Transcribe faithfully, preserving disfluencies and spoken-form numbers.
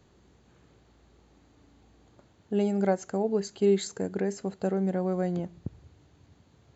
ленинградская область киришская грэс во второй мировой войне